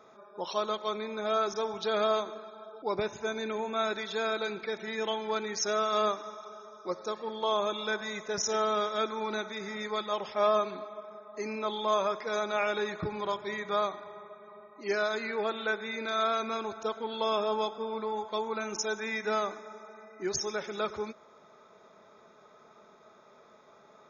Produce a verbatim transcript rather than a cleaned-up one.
وخلق منها زوجها وبث منهما رجالا كثيرا ونساء واتقوا الله الذي تساءلون به والأرحام إن الله كان عليكم رقيبا يا أيها الذين آمنوا اتقوا الله وقولوا قولا سديدا يصلح لكم